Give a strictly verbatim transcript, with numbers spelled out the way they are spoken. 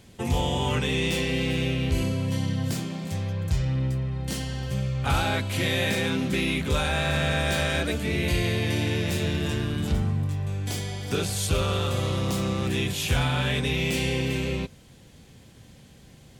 Morning, I can be glad again. The sun is shining.